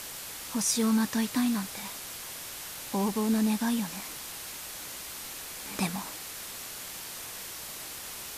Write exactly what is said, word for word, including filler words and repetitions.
星をまといたいなんて横暴な願いよね。でも